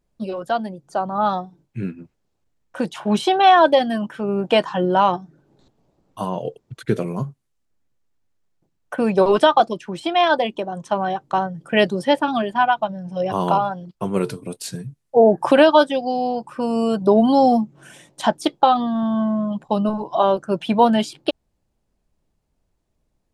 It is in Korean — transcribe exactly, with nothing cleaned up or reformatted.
여자는 있잖아. 음. 그 조심해야 되는 그게 달라. 아, 어, 어떻게 달라? 그 여자가 더 조심해야 될 게 많잖아, 약간. 그래도 세상을 살아가면서 아, 약간. 아무래도 그렇지. 어, 그래가지고 그 너무 자취방 번호, 아, 그 비번을 쉽게